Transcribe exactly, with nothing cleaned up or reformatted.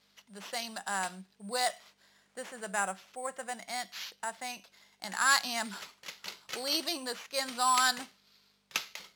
the same um, width. This is about a fourth of an inch, I think, and I am leaving the skins on